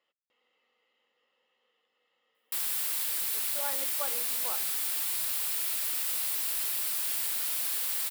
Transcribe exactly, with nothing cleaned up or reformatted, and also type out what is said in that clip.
Сексуальный парень два.